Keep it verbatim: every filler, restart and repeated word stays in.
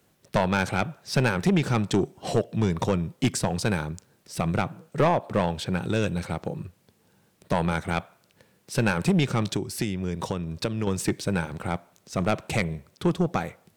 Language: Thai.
ต่อมาครับสนามที่มีความจุ หกหมื่น คนอีกสองสนามสำหรับรอบรองชนะเลิศนะครับผมต่อมาครับสนามที่มีความจุ สี่หมื่น คนจำนวนสิบสนามครับสำหรับแข่งทั่วๆไป